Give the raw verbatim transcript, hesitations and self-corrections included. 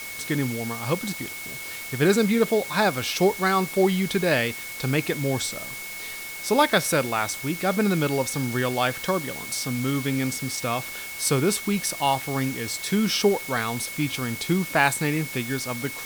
It's getting warmer. I hope it's beautiful. If it isn't beautiful, I have a short round for you today to make it more so. So like I said last week, I've been in the middle of some real-life turbulence, some moving and some stuff, so this week's offering is two short rounds featuring two fascinating figures of the